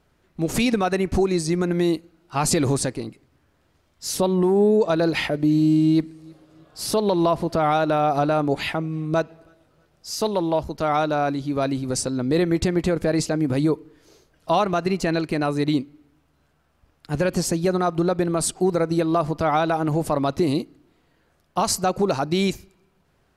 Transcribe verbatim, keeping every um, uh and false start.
मुफीद मदनी फूल इस ज़िमन में हासिल हो सकेंगे। सल्लू अलल हबीब सल्लल्लाहु तआला अला मुहम्मद सल्लल्लाहु तआला अलैहि वालिहि वसल्लम। मेरे मीठे मीठे और प्यारे इस्लामी भाइयों और मदनी चैनल के नाज़रीन, हज़रत सैयदना अब्दुल्लाह बिन मसऊद रदी अल्लाह तआला अन्हु फरमाते हैं, अस्दकुल हदीस